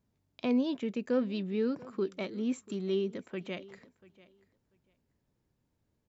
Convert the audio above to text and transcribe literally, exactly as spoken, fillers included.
Any judicial review could at least delay the project